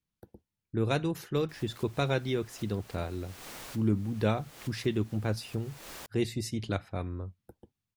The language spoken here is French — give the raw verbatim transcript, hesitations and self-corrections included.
Le radeau flotte jusqu'au paradis occidental, où le Bouddha, touché de compassion, ressuscite la femme.